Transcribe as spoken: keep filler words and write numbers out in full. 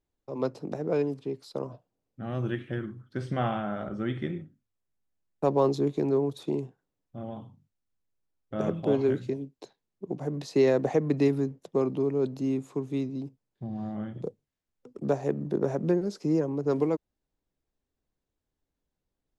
عامة بحب أغاني دريك الصراحة. اه دريك حلو. تسمع ذا ويكند؟ طبعا ذا ويكند بموت فيه. اه بحب فالحوار ذا حلو. ويكند وبحب سيا، بحب ديفيد برضو اللي هو دي فور في دي. آه. بحب بحب ناس كتير عامة بقول لك.